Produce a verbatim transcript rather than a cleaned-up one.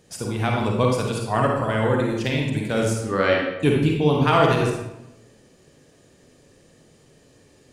that we have on the books that just aren't a priority to change because right. you know, people in power, they just